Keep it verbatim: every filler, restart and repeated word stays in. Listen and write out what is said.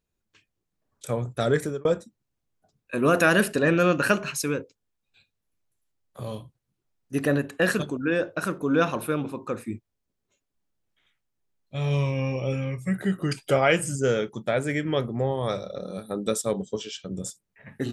هو انت عرفت دلوقتي؟ الوقت عرفت لان انا دخلت حاسبات. اه. دي كانت اخر كليه، اخر كليه حرفيا بفكر فيها. اه انا فاكر كنت عايز كنت عايز اجيب مجموع آه، هندسة وما اخشش هندسة.